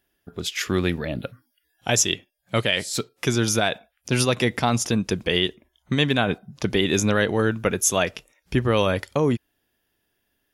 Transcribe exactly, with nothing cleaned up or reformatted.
was truly random. I see. Okay. Because so, there's that, there's like a constant debate. Maybe not a debate isn't the right word, but it's like, people are like, oh,